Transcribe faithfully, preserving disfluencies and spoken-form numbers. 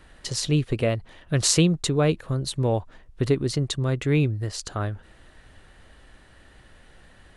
to sleep again, and seemed to wake once more, but it was into my dream this time.